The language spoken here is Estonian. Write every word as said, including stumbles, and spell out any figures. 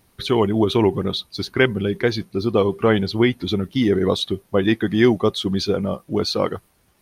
reaktsiooni uues olukorras, sest Kreml ei käsitle sõda Ukrainas võitlusena Kiievi vastu, vaid ikkagi jõu katsumisena U S Aga.